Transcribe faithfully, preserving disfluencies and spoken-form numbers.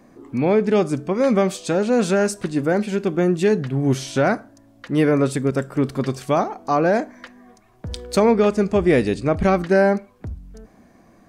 Moi drodzy, powiem wam szczerze, że spodziewałem się, że to będzie dłuższe. Nie wiem dlaczego tak krótko to trwa, ale co mogę o tym powiedzieć? Naprawdę